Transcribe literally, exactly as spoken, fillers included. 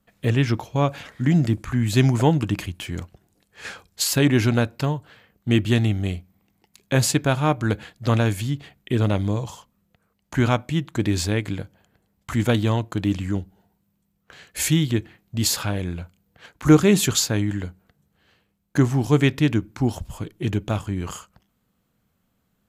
Elle est, je crois, l'une des plus émouvantes de l'Écriture. Saül et Jonathan, mes bien-aimés, inséparables dans la vie et dans la mort, plus rapides que des aigles, plus vaillants que des lions. Filles d'Israël, pleurez sur Saül, que vous revêtez de pourpre et de parure.